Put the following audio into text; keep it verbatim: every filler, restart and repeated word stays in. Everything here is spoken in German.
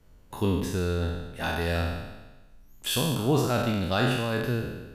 aufgrund äh, ja, der schon großartigen Reichweite